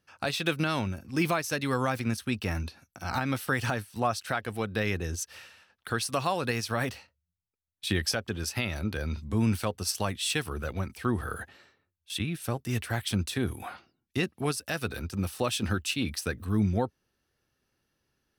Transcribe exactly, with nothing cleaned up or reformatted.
I should have known. Levi said you were arriving this weekend. I'm afraid I've lost track of what day it is. Curse of the holidays, right? She accepted his hand, and Boone felt the slight shiver that went through her. She felt the attraction, too. It was evident in the flush in her cheeks that grew more